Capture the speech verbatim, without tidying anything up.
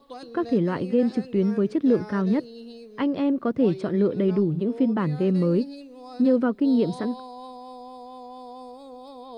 các thể loại game trực tuyến với chất lượng cao nhất. Anh em có thể chọn lựa đầy đủ những phiên bản game mới nhờ vào kinh nghiệm sẵn